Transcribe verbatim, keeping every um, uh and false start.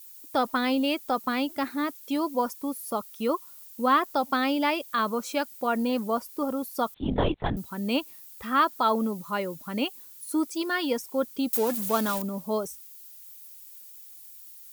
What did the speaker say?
तपाईँले तपाईँकहाँ त्यो वस्तु सकियो वा तपाईँलाई आवश्यक पर्ने वस्तुहरू सकिँदैछन् भन्ने थाहा पाउनुभयो भने सूचीमा यसको टिपोट बनाउनुहोस्।